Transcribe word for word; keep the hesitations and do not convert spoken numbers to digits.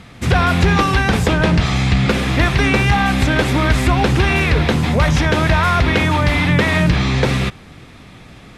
Stop to listen. If the answers were so clear, why should I be waiting?